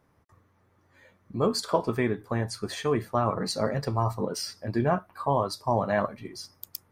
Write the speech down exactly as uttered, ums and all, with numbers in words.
Most cultivated plants with showy flowers are entomophilous and do not cause pollen allergies.